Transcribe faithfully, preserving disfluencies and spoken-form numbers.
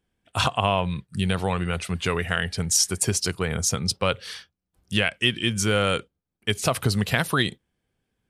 Um, you never want to be mentioned with Joey Harrington statistically in a sentence, but yeah, it, it's a, it's tough because McCaffrey,